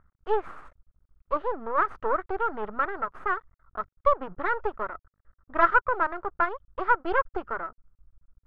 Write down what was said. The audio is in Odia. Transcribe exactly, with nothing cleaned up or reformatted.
ଇସ୍, ଏହି ନୂଆ ଷ୍ଟୋରଟିର ନିର୍ମାଣ ନକ୍ସା ଅତି ବିଭ୍ରାନ୍ତିକର। ଗ୍ରାହକମାନଙ୍କ ପାଇଁ ଏହା ବିରକ୍ତିକର।